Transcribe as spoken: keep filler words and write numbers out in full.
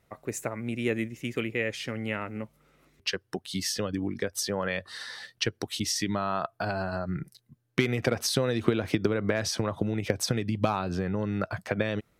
a questa miriade di titoli che esce ogni anno. C'è pochissima divulgazione, c'è pochissima ehm, penetrazione di quella che dovrebbe essere una comunicazione di base, non accademica.